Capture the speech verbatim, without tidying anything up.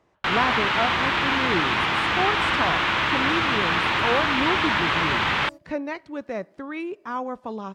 Lapping up with the news, sports talk, comedians, or movie reviews. Connect with that three-hour philosophy.